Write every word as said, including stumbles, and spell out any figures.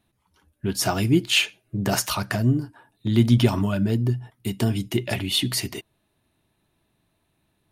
Le tsarévitch d'Astrakhan, Iedyguer Mohammed, est invité à lui succéder.